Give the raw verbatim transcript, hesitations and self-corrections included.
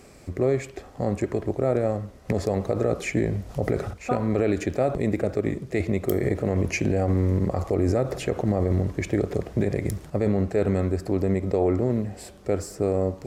În Ploiești, a început lucrarea, nu s-au încadrat și au plecat. Și am relicitat, indicatorii tehnico-economici le-am actualizat și acum avem un câștigător de reghin. Avem un termen destul de mic, două luni, sper să